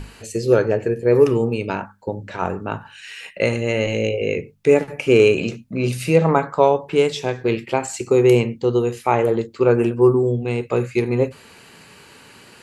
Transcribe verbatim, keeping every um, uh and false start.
La stesura degli altri tre volumi, ma con calma, ehm, perché il il firmacopie, cioè quel classico evento dove fai la lettura del volume e poi firmi le